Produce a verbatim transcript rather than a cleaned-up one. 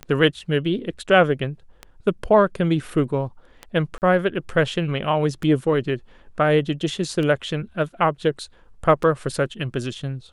The rich may be extravagant, the poor can be frugal, and private oppression may always be avoided by a judicious selection of objects proper for such impositions.